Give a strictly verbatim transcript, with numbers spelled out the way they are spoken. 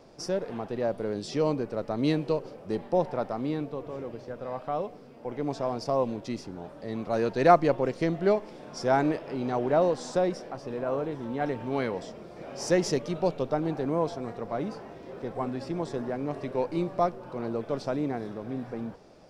En materia de prevención, de tratamiento, de post-tratamiento, todo lo que se ha trabajado, porque hemos avanzado muchísimo. En radioterapia, por ejemplo, se han inaugurado seis aceleradores lineales nuevos, seis equipos totalmente nuevos en nuestro país, que cuando hicimos el diagnóstico IMPACT con el doctor Salina en el dos mil veinte,